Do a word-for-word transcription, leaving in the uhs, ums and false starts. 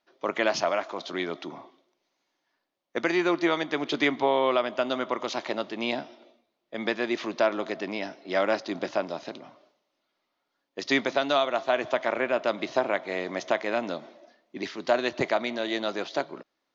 porque las habrás construido tú. He perdido últimamente mucho tiempo lamentándome por cosas que no tenía, en vez de disfrutar lo que tenía, y ahora estoy empezando a hacerlo. Estoy empezando a abrazar esta carrera tan bizarra que me está quedando y disfrutar de este camino lleno de obstáculos.